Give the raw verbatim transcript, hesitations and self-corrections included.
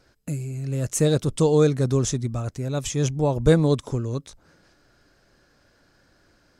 לייצר את אותו אוהל גדול שדיברתי עליו, שיש בו הרבה מאוד קולות.